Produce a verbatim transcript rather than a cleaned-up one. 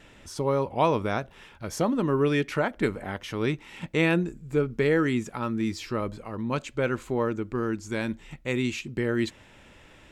soil, all of that. Uh, some of them are really attractive, actually. And the berries on these shrubs are much better for the birds than eddy berries.